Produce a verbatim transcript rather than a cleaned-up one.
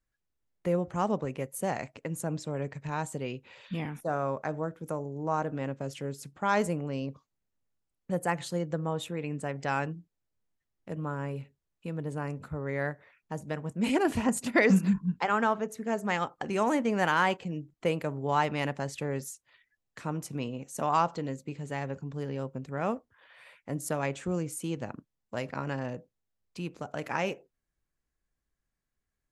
they will probably get sick in some sort of capacity. Yeah. So I've worked with a lot of manifestors. Surprisingly, that's actually the most readings I've done in my human design career has been with manifestors. I don't know if it's because my, the only thing that I can think of why manifestors come to me so often is because I have a completely open throat. And so I truly see them like on a deep, like I,